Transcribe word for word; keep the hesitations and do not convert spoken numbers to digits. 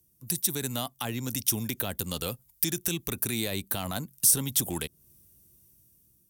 വർദ്ധിച്ചുവരുന്ന അഴിമതി ചൂണ്ടിക്കാട്ടുന്നത് തിരുത്തൽ പ്രക്രിയയായി കാണാൻ ശ്രമിച്ചുകൂടെ?